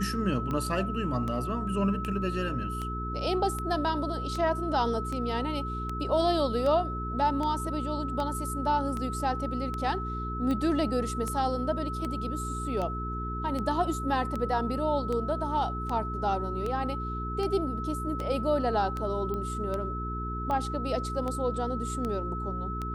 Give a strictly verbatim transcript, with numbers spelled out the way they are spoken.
düşünmüyor. Buna saygı duyman lazım ama biz onu bir türlü beceremiyoruz. En basitinden ben bunu iş hayatını da anlatayım yani. Hani bir olay oluyor. Ben muhasebeci olunca bana sesini daha hızlı yükseltebilirken müdürle görüşme sağlığında böyle kedi gibi susuyor. Hani daha üst mertebeden biri olduğunda daha farklı davranıyor. Yani dediğim gibi kesinlikle ego ile alakalı olduğunu düşünüyorum. Başka bir açıklaması olacağını düşünmüyorum bu konunun.